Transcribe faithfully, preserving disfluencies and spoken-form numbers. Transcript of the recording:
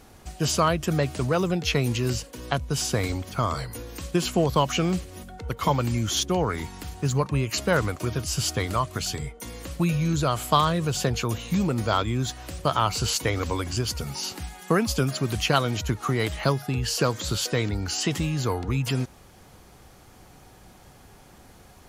decide to make the relevant changes at the same time. This fourth option, the common news story, is what we experiment with at Sustainocracy. We use our five essential human values for our sustainable existence. For instance, with the challenge to create healthy, self-sustaining cities or regions,